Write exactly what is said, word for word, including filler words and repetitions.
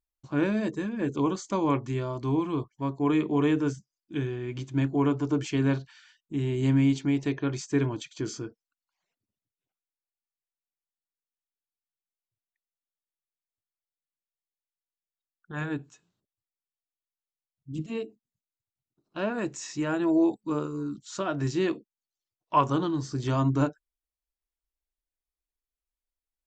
Evet, evet, orası da vardı ya, doğru. Bak oraya oraya da e, gitmek, orada da bir şeyler e, yemeği içmeyi tekrar isterim açıkçası. Evet. Bir de evet yani o e, sadece Adana'nın sıcağında